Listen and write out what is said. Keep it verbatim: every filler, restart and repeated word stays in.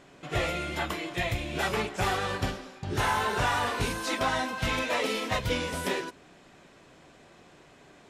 day, every day, every time. La la, 一番綺麗な季節。